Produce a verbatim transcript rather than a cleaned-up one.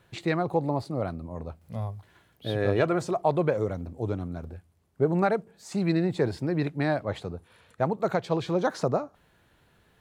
H T M L kodlamasını öğrendim orada. Aa, ee, ya da mesela Adobe öğrendim o dönemlerde. Ve bunlar hep C V'nin içerisinde birikmeye başladı. Ya mutlaka çalışılacaksa da